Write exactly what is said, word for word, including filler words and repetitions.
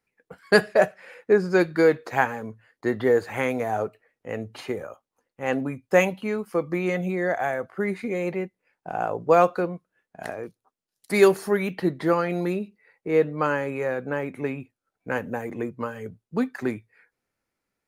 This is a good time to just hang out and chill. And we thank you for being here. I appreciate it. Uh, welcome. Uh, feel free to join me in my uh, nightly, not nightly, my weekly